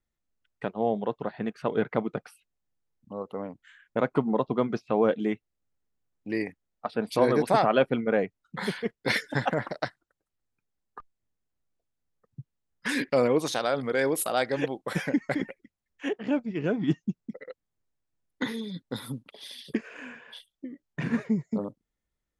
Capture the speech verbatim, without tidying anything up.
كان هو ومراته رايحين يكسبوا يركبوا تاكسي. اه تمام. يركب مراته جنب السواق ليه؟ ليه؟ عشان عشان السواق ما يبصش هتدفع. عليها في المرايه. انا بصش على المرايه، بص عليها جنبه. غبي غبي.